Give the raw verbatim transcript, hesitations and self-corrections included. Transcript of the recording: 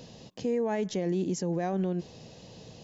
K Y Jelly is a well-known